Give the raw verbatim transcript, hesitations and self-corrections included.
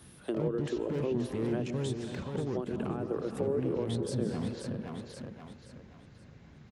In order to oppose these measures, wanted either authority or sincerity.